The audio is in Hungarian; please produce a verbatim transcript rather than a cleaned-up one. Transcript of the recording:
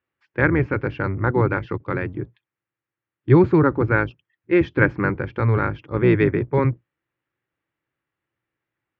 Természetesen megoldásokkal együtt. Jó szórakozást és stresszmentes tanulást a double-u double-u double-u pont